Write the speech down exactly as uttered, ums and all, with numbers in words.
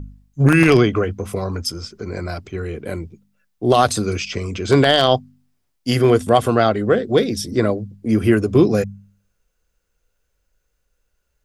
really great performances in, in that period, and lots of those changes. And now, even with Rough and Rowdy Ways, you know, you hear the bootleg.